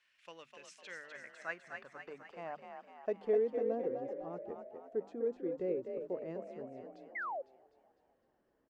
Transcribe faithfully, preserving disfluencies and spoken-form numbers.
full of the stir and excitement of a big camp, had carried the letter in his pocket for two or three days before answering it.